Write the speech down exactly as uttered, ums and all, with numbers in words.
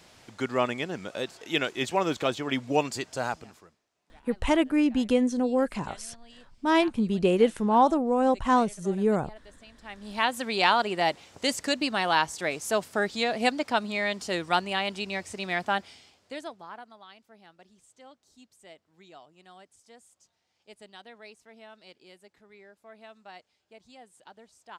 good running in him. It's, you know, it's one of those guys you really want it to happen for him. Your pedigree begins in a workhouse. Mine can be dated from all the royal palaces of Europe. He has the reality that this could be my last race. So for him to come here and to run the I N G New York City Marathon, there's a lot on the line for him, but he still keeps it real. You know, it's just, it's another race for him. It is a career for him, but yet he has other stuff